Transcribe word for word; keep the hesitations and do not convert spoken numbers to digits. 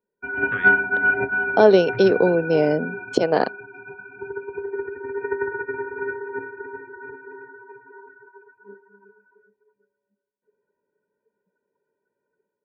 二零一五年，天哪！